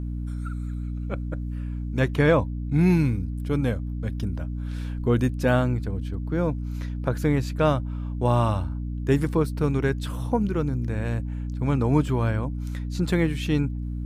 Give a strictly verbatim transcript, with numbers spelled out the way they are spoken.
맥혀요. 음 좋네요. 맥힌다. 골디짱 적어주셨고요. 박성혜씨가 와 데이비드 포스터 노래 처음 들었는데 정말 너무 좋아요. 신청해주신